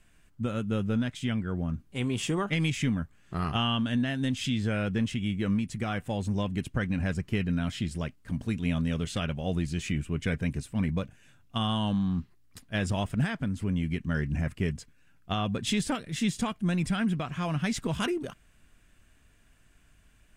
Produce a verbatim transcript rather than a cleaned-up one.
The, the the next younger one, Amy Schumer. Amy Schumer, oh. um, and then then she's uh, then she uh, meets a guy, falls in love, gets pregnant, has a kid, and now she's like completely on the other side of all these issues, which I think is funny. But um, as often happens when you get married and have kids, uh, but she's talk- she's talked many times about how in high school, how do you